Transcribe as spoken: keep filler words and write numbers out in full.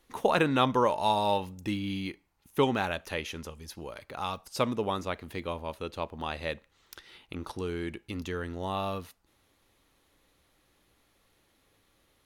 quite a number of the film adaptations of his work. Uh, some of the ones I can think of off the top of my head include Enduring Love,